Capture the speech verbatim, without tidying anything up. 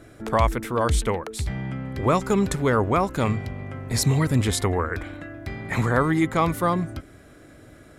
Profit for our stores. Welcome to where welcome is more than just a word. And wherever you come from,